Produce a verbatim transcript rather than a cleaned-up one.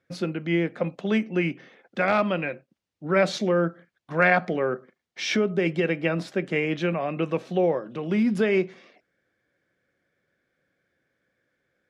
and to be a completely dominant wrestler, grappler, should they get against the cage and onto the floor. Dolidze